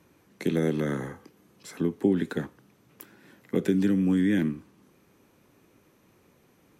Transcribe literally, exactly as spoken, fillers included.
que la de la salud pública lo atendieron muy bien.